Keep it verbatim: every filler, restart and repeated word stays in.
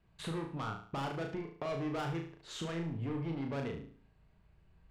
रूपमा पार्वती अविवाहित स्वयं योगिनी बनिन्।